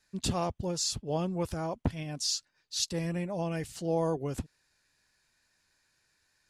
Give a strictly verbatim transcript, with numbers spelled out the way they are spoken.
topless, one without pants, standing on a floor with